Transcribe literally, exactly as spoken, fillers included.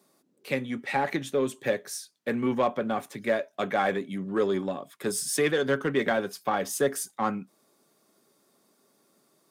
can you package those picks and move up enough to get a guy that you really love? Because say there there could be a guy that's five six on